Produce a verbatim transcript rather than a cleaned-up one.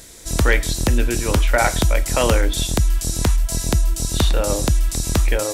breaks individual tracks by colors. So go.